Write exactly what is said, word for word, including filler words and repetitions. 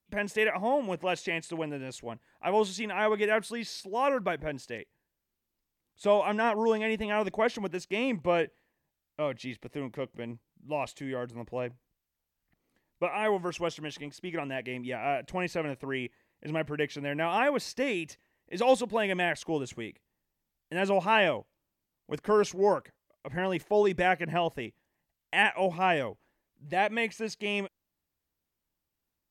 Penn State at home with less chance to win than this one. I've also seen Iowa get absolutely slaughtered by Penn State. So I'm not ruling anything out of the question with this game, but, oh, geez, Bethune-Cookman lost two yards on the play. But Iowa versus Western Michigan, speaking on that game, yeah, uh, twenty-seven to three is my prediction there. Now, Iowa State is also playing a MAC school this week, and that's Ohio, with Curtis Wark apparently fully back and healthy at Ohio. That makes this game